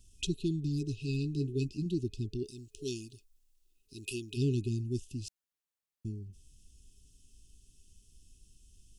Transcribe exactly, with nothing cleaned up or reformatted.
took him by the hand, and went into the temple and prayed, and came down again with these.